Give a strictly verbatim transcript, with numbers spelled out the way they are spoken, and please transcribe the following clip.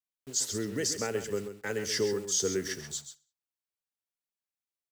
through risk management and insurance solutions.